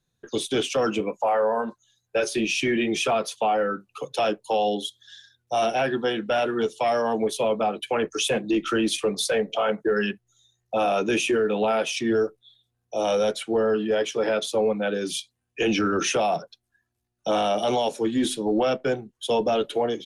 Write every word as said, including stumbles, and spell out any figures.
discharge of a firearm. That's these shooting, shots fired type calls. Uh, aggravated battery with firearm, we saw about a twenty percent decrease from the same time period uh, this year to last year. Uh, that's where you actually have someone that is injured or shot. Uh, unlawful use of a weapon, saw about a twenty